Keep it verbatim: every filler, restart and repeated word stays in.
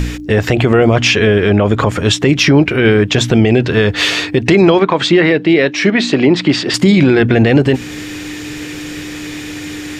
Uh, thank you very much, uh, Novikov. Uh, stay tuned uh, just a minute. Uh, det Novikov siger her, det er typisk Zelenskyjs stil, blandt andet den